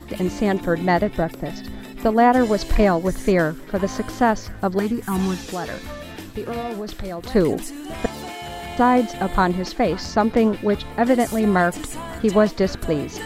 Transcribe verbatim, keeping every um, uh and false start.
and Sandford met at breakfast. The latter was pale with fear for the success of Lady Elmwood's letter. The Earl was pale too, besides upon his face something which evidently marked he was displeased.